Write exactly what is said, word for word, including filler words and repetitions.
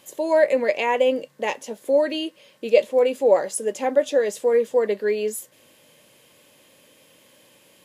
It's four, and we're adding that to forty, you get forty-four. So the temperature is forty-four degrees.